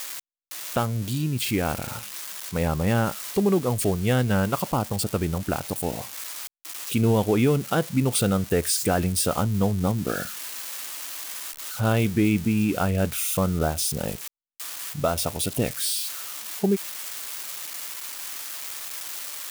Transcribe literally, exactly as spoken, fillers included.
Tanggi ni Chiara. Maya-maya, tumunog ang phone niya na nakapatong sa tabi ng plato ko. Kinuha ko iyon at binuksan ang text galing sa unknown number. Hi baby, I had fun last night. Basa ko sa text. Humik